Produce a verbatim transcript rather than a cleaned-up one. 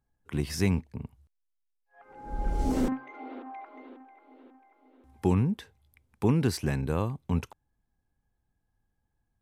sinken. Bund, Bundesländer und